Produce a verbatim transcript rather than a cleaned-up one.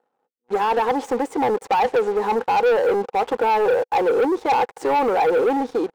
Ja, da habe ich so ein bisschen meine Zweifel. Also wir haben gerade in Portugal eine ähnliche Aktion oder eine ähnliche